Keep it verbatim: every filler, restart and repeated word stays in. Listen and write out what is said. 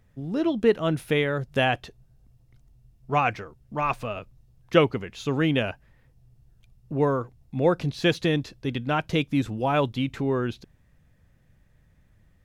little bit unfair that Roger, Rafa, Djokovic, Serena were more consistent. They did not take these wild detours.